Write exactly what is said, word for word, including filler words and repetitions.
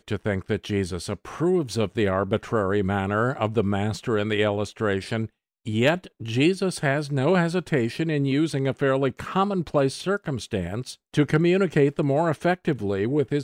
To think that Jesus approves of the arbitrary manner of the master in the illustration, yet Jesus has no hesitation in using a fairly commonplace circumstance to communicate the more effectively with his